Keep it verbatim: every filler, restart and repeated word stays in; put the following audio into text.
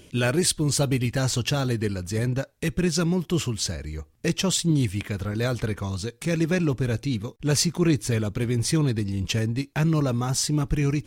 La responsabilità sociale dell'azienda è presa molto sul serio e ciò significa, tra le altre cose, che a livello operativo la sicurezza e la prevenzione degli incendi hanno la massima priorità.